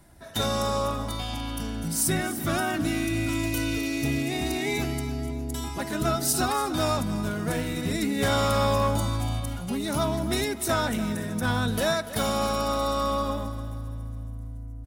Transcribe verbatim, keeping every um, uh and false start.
Symphony, like a love song on the radio. When you hold me tight and I let go.